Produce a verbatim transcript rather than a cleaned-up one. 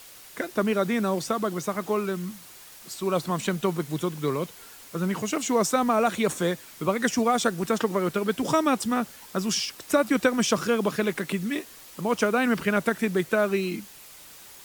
כן, תמיר עדין, נאור סבק, בסך הכל עשו לעצמם שם טוב בקבוצות גדולות, אז אני חושב שהוא עשה מהלך יפה, וברגע שהוא ראה שהקבוצה שלו כבר יותר בטוחה מעצמה, אז הוא קצת יותר משחרר בחלק הקדמי, למרות שעדיין מבחינה טקטית ביתר היא